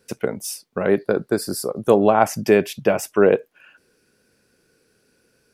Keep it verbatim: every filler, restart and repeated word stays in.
participants, right? That this is the last ditch, desperate